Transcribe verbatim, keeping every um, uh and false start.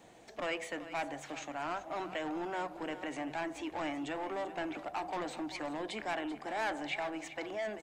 Proiect se va desfășura împreună cu reprezentanții O N G-urilor, pentru că acolo sunt psihologi care lucrează și au experiență